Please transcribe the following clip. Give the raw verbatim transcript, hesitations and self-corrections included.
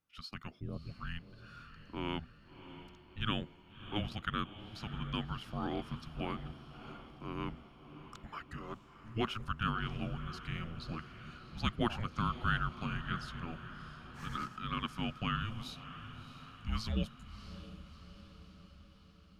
just like a whole read. Um, you know, I was looking at some of the numbers for our offensive linemen. Um, oh my God, watching Verdarian Lowe in this game was like, it was like watching a third grader play against, you know, an, an N F L player. It was, it was the most